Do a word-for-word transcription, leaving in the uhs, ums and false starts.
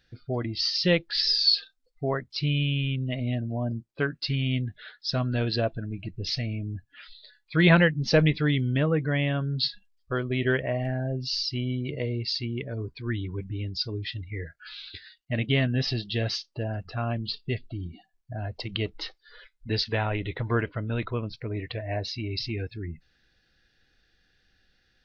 forty-six, fourteen, and one thirteen. Sum those up and we get the same three hundred seventy-three milligrams per liter as C A C O three would be in solution here. And again, this is just uh, times fifty uh, to get this value, to convert it from milliequivalents per liter to as C A C O three.